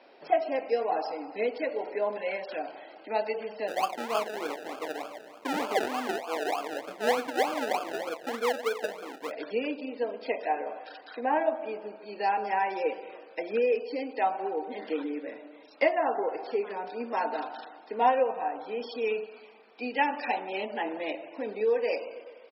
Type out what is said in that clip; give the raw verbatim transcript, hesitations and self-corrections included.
ချက်ချက်ပြောပါဆိုရင်ဘယ်ချက်ကိုပြောမလဲဆိုတော့ဒီမှာတိတိကျကျစဉ်းစားလို့ရတာပြောတာဒီမှာကျွန်တော်တို့ပြောတာဘယ်လိုလဲခွန်ကျိုးပေးတဲ့အရေးကြီးဆုံးအချက်ကတော့ကျမတို့ပြည်သူပြည်သားများရဲ့အရေးအချင်းတောင်းဖို့ကိုမြင့်တင်ရေးပဲအဲ့ဒါကိုအခြေခံပြီးမှသာကျမတို့ဟာရေရှည်တည်တံ့ခိုင်မြဲနိုင်မဲ့ဖွံ့ဖြိုးတဲ့